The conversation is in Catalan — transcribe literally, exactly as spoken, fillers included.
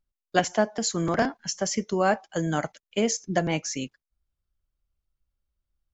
L'estat de Sonora està situat al nord-est de Mèxic.